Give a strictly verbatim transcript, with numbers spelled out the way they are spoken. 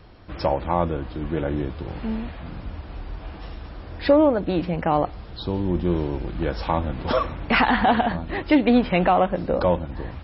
找他的就越来越多。嗯。收入呢比以前高了？收入就也差很多。就是比以前高了很多。高很多。